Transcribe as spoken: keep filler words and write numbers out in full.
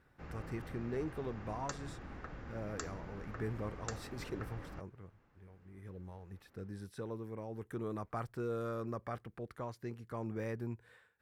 dat heeft geen enkele basis. Uh, ja, ik ben daar alleszins geen voorstander van. Ja, nee, helemaal niet. Dat is hetzelfde verhaal. Daar kunnen we een aparte, een aparte podcast denk ik aan wijden.